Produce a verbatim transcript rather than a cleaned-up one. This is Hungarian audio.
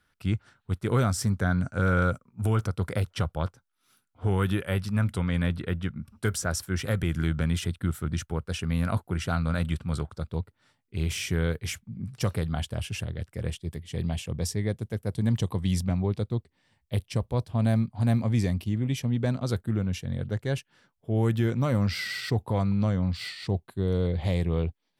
ki, hogy ti olyan szinten ö, voltatok egy csapat, hogy egy, nem tudom én, egy, egy több száz fős ebédlőben is, egy külföldi sporteseményen akkor is állandóan együtt mozogtatok, és, és csak egymás társaságát kerestétek, és egymással beszélgettetek, tehát hogy nem csak a vízben voltatok egy csapat, hanem, hanem a vízen kívül is, amiben az a különösen érdekes, hogy nagyon sokan, nagyon sok helyről